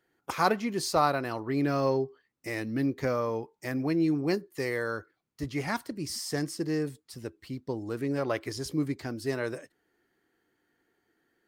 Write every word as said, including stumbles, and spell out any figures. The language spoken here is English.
how did you decide on El Reno and Minco? And when you went there, did you have to be sensitive to the people living there? Like, as this movie comes in, are they,